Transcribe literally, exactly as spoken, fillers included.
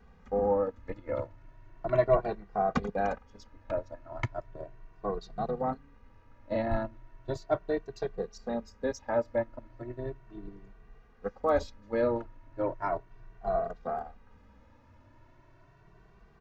for video. I'm going to go ahead and copy that just because I know I have to close another one. And just update the ticket. Since this has been completed, the request will go out of uh,